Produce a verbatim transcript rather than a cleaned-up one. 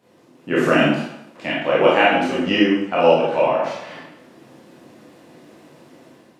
Your friend can't play. What happens when you have all the cards?